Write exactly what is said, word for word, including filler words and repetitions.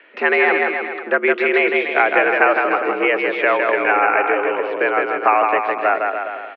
ten a.m. W T N H, uh, Dennis House, he has a show, and uh, I do a little spin on some politics about